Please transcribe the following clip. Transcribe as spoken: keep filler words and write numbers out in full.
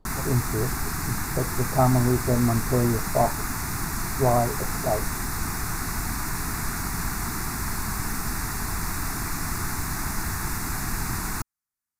interest is the common weekend Montoya fox fly escape.